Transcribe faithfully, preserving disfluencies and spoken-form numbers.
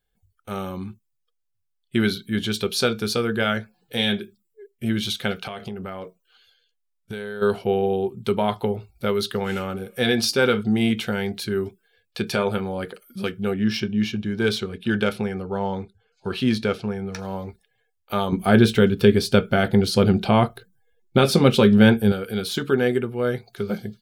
Um, he was he was just upset at this other guy, and he was just kind of talking about their whole debacle that was going on. And instead of me trying to to tell him like like no, you should you should do this, or like you're definitely in the wrong, or he's definitely in the wrong, um, I just tried to take a step back and just let him talk. Not so much like vent in a in a super negative way, because I think